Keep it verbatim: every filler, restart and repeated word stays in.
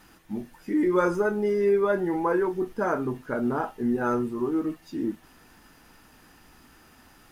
Mukibaza niba nyuma yo gutandukana imyanzuro y'urukiko